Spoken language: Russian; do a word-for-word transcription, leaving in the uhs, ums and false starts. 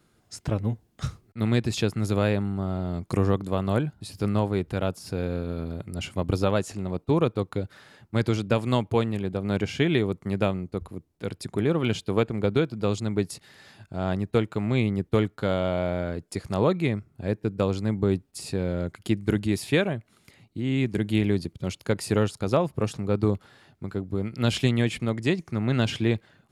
страну. Но мы это сейчас называем э, «Кружок два ноль». То есть это новая итерация нашего образовательного тура, только мы это уже давно поняли, давно решили, и вот недавно только вот артикулировали, что в этом году это должны быть э, не только мы, не только технологии, а это должны быть э, какие-то другие сферы и другие люди. Потому что, как Сережа сказал, в прошлом году мы как бы нашли не очень много денег, но мы нашли